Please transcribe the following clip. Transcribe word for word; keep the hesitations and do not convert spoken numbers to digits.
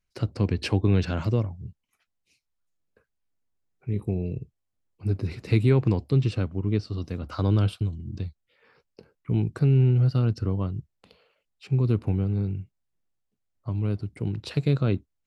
스타트업에 적응을 잘 하더라고. 그리고 근데 대- 대기업은 어떤지 잘 모르겠어서 내가 단언할 수는 없는데 좀 큰 회사를 들어간 친구들 보면은 아무래도 좀 체계가 있-